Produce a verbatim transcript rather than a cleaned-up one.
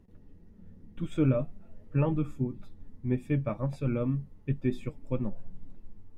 Tout cela, plein de fautes, mais fait par un seul homme, était surprenant.